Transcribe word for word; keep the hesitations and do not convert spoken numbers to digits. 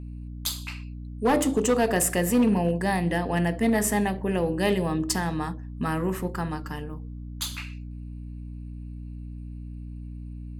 Watu kutoka kaskazini mwa Uganda wanapenda sana kula ugali wa mtama maarufu kama kalo.